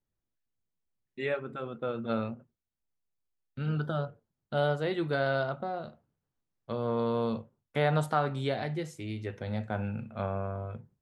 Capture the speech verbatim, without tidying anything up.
Iya betul betul betul. Hmm, betul. Eh, saya juga apa eh kayak nostalgia aja sih jatuhnya kan, eh,